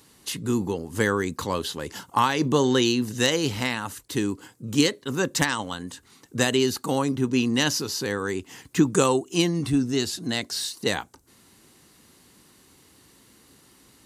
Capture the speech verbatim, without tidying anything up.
Google very closely. I believe they have to get the talent that is going to be necessary to go into this next step.